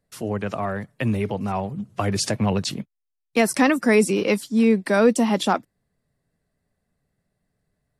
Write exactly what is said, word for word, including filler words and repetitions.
for that are enabled now by this technology. Yeah, it's kind of crazy. If you go to Headshot